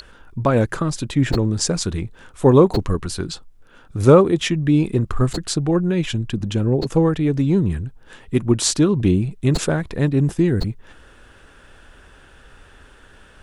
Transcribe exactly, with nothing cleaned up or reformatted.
by a constitutional necessity for local purposes, though it should be in perfect subordination to the general authority of the Union, it would still be, in fact and in theory,